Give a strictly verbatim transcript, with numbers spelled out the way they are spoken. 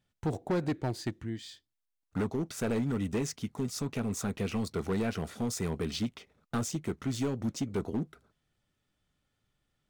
Pourquoi dépenser plus? Le groupe Salahin Holidays qui compte cent quarante-cinq agences de voyage en France et en Belgique, ainsi que plusieurs boutiques de groupe,